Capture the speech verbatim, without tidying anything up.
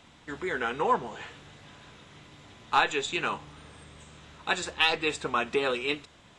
your beer. Now normally, I just, you know, I just add this to my daily intake.